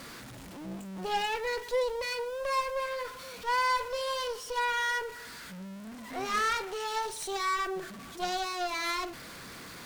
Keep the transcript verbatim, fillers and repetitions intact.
Devaki Nandan Radhe Shyam, Radhe Shyam, Jai Radhe.